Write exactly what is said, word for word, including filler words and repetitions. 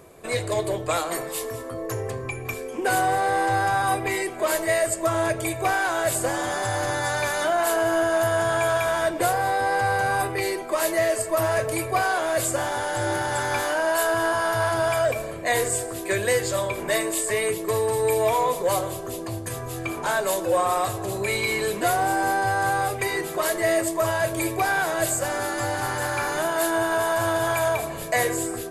Quand on part na mi kwanyes kwa kikwasa na mi kwanyes kwa kikwasa. Est-ce que les gens naissent égaux en droit à l'endroit où ils na mi kwanyes kwa kikwasa? Est-ce